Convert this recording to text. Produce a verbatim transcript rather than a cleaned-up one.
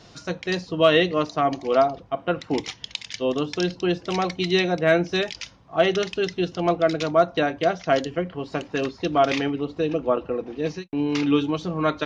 सकते हैं सुबह एक और शाम को आफ्टर फूड। तो दोस्तों इसको इस्तेमाल कीजिएगा ध्यान से। आइए दोस्तों इसको इस्तेमाल करने के बाद क्या क्या साइड इफेक्ट हो सकते हैं उसके बारे में भी दोस्तों एक बार गौर कर लेते हैं। जैसे लूज मोशन होना